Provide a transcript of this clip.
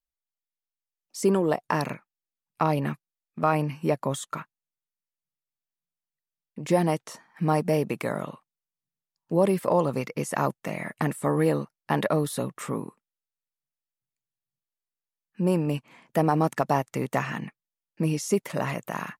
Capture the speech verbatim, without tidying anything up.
Sinulle R. Aina, vain ja koska. Janet, my baby girl. What if all of it is out there and for real and oh so true? Mimmi, tämä matka päättyy tähän. Mihin sit lähetään?